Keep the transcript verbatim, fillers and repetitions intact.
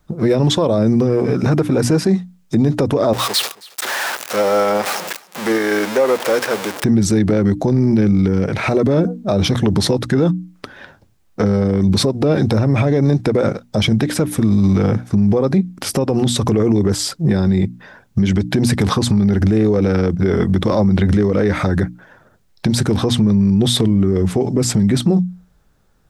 يعني مصارعة، إن الهدف الأساسي إن أنت توقع الخصم. آه، باللعبة بتاعتها بتتم ازاي بقى؟ بيكون ال- الحلبة على شكل بساط كده. آه، البساط ده انت اهم حاجة ان انت بقى عشان تكسب في ال- في المباراة دي بتستخدم نصك العلوي بس، يعني مش بتمسك الخصم من رجليه ولا ب- بتوقعه من رجليه ولا اي حاجة. تمسك الخصم من نص اللي فوق بس من جسمه،